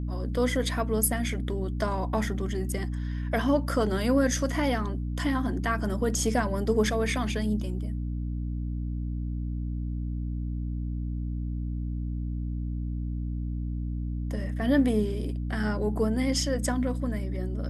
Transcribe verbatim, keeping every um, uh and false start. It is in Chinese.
呃，都是差不多三十度到二十度之间。然后可能因为出太阳，太阳很大，可能会体感温度会稍微上升一点点。对，反正比啊、我国内是江浙沪那一边的